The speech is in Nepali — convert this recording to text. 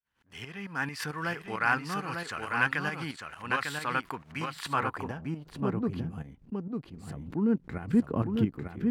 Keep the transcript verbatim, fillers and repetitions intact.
धेरै मानिसहरूलाई ओराल्न र चढाउनका लागि सडकको बीचमा रोकिँदा बीचमा रोकिँदा म दुखी भएँ। सम्पूर्ण ट्राफिक अड्किएको थियो।